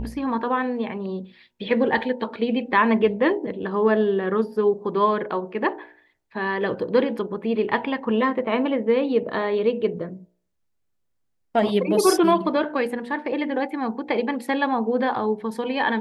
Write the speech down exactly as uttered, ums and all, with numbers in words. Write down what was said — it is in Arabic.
بصي هما طبعا يعني بيحبوا الاكل التقليدي بتاعنا جدا، اللي هو الرز وخضار او كده. فلو تقدري تظبطي لي الاكله كلها تتعمل ازاي يبقى يا ريت جدا. طيب واختاري لي برضو نوع بصي. خضار كويس، انا مش عارفه ايه اللي دلوقتي موجود، تقريبا بسله موجوده او فاصوليا، انا